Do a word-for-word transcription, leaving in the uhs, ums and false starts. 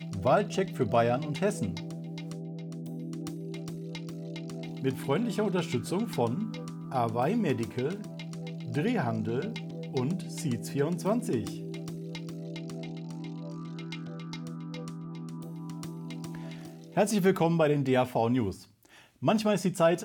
Wahlcheck für Bayern und Hessen. Mit freundlicher Unterstützung von A Y Medical, Drehhandel und Seeds vierundzwanzig. Herzlich willkommen bei den D A V News. Manchmal ist die Zeit